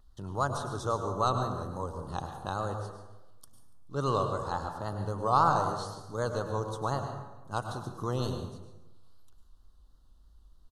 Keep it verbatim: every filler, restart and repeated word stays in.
And once it was overwhelmingly more than half. Now it's little over half. And the rise, where the votes went, not to the Greens,